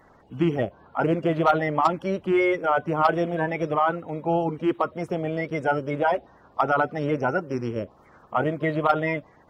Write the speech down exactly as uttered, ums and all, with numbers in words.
दी है। अरविंद केजरीवाल ने मांग की कि तिहाड़ जेल में रहने के दौरान उनको उनकी पत्नी से मिलने की इजाजत दी जाए। अदालत ने ये इजाजत दे दी है। अरविंद केजरीवाल ने